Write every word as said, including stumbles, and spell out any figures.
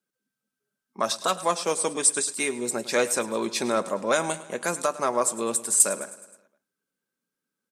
Масштаб вашої особистості визначається величиною проблеми, яка здатна вас вивести з себе.